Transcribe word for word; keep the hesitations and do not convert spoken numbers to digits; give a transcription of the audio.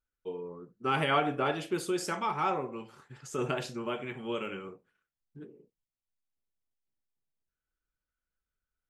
Na realidade, as pessoas se amarraram no personagem do Wagner Moura, né?